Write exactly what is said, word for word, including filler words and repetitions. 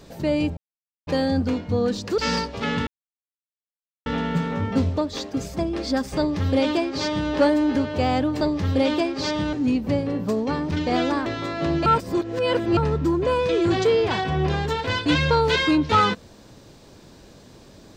Feitando posto do posto seis, já sou freguês. Quando quero sou freguês, viver vou até lá. Posso ter do meio-dia e pouco importa.